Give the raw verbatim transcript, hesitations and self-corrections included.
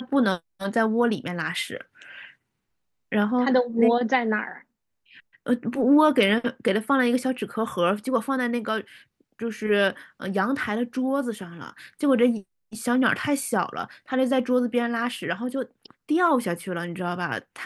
不能在窝里面拉屎。然后它的窝在哪儿？呃，不，窝给人给他放了一个小纸壳盒，结果放在那个就是呃阳台的桌子上了。结果这小鸟太小了，它就在桌子边拉屎，然后就掉下去了，你知道吧？它